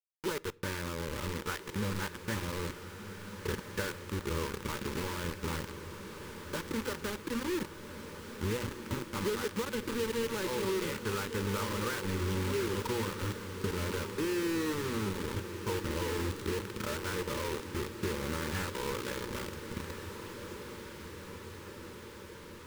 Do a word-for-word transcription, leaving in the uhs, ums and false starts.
like a barrel, I mean, like, you know, not a barrel, it starts to go, like the war is like, that seems like that's the move. Yeah. I'm like, like, what is it over there, like, oh, you know, yeah, so like, I'm on rap, nigga, you know, in the corner, shit like that. Mmm, oh, oh, shit, uh, not even old shit, shit, and I ain't have all that, like,